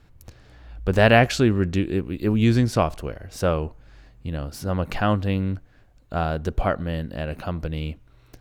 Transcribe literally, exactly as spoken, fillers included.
But that actually reduced it, it using software. So, you know, some accounting uh, department at a company